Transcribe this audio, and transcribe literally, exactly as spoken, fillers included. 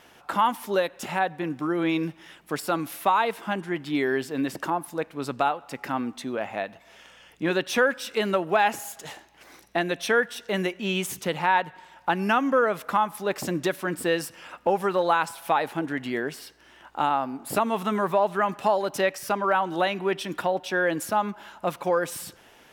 Conflict had been brewing for some five hundred years, and this conflict was about to come to a head. You know, the church in the West and the church in the East had had a number of conflicts and differences over the last five hundred years. Um, some of them revolved around politics, some around language and culture, and some, of course,